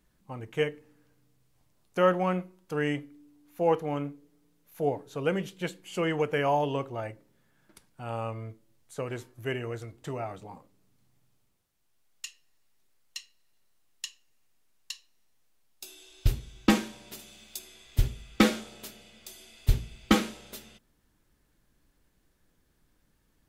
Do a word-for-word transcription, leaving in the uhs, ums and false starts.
on the kick. Third one, three. Fourth one, four. So let me just show you what they all look like. Um, so this video isn't two hours long.